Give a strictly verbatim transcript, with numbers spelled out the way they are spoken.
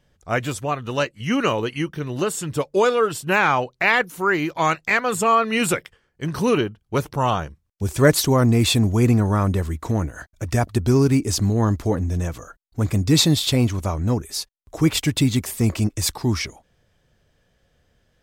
I just wanted to let you know that you can listen to Oilers Now ad-free on Amazon Music, included with Prime. With threats to our nation waiting around every corner, adaptability is more important than ever. When conditions change without notice, quick strategic thinking is crucial.